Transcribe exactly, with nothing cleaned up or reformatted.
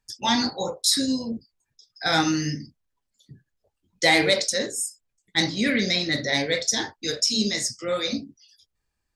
one or two um, directors, and you remain a director, your team is growing,